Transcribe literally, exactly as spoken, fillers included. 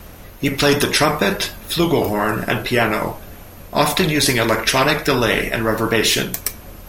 He played the trumpet, flugelhorn and piano, often using electronic delay and reverbation.